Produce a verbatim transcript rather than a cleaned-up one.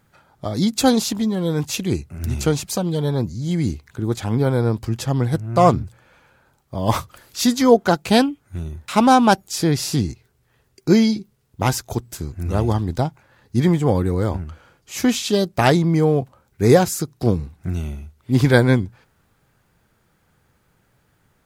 어, 이천십이 년에는 칠 위, 음. 이천십삼 년에는 이 위, 그리고 작년에는 불참을 했던 음. 어, 시즈오카켄 음. 하마마츠시의 마스코트라고 음. 합니다. 이름이 좀 어려워요. 음. 슈시에 다이묘 레야스꿍이라는 음.